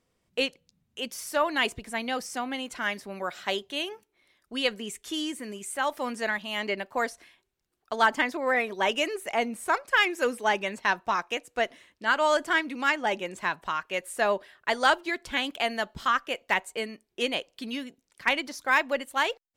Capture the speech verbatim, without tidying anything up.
it it's so nice because I know so many times when we're hiking, we have these keys and these cell phones in our hand. And of course, a lot of times we're wearing leggings, and sometimes those leggings have pockets, but not all the time do my leggings have pockets. So I loved your tank and the pocket that's in, in it. Can you kind of describe what it's like?